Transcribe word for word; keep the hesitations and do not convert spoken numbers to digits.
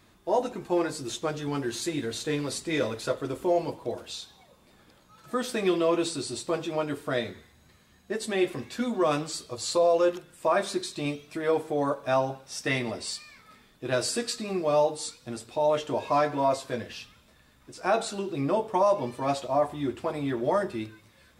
All the components of the Spongy Wonder seat are stainless steel, except for the foam, of course. The first thing you'll notice is the Spongy Wonder frame. It's made from two runs of solid five sixteenths three oh four L stainless. It has sixteen welds and is polished to a high gloss finish. It's absolutely no problem for us to offer you a twenty year warranty,